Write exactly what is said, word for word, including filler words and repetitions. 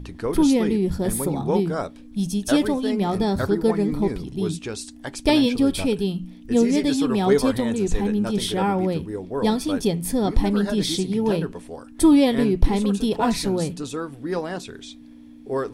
住院率和死亡率，以及接种疫苗的合格人口比例。该研究确定，纽约的疫苗接种率排名第十二位，阳性检测排名第十一位，住院率排名第二十位。